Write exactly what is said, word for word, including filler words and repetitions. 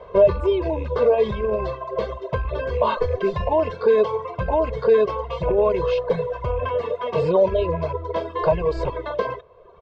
в родимом краю. Ах ты, горькая, горькая горюшка, заунывно колеса